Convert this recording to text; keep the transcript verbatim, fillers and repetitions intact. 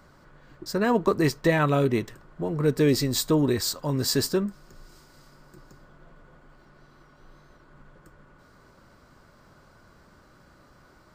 So now we've got this downloaded, what I'm going to do is install this on the system.